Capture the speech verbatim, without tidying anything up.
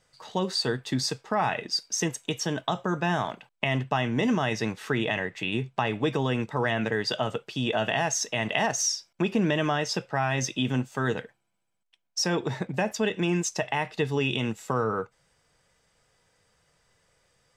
closer to surprise, since it's an upper bound. And by minimizing free energy, by wiggling parameters of P of S and S, we can minimize surprise even further. So that's what it means to actively infer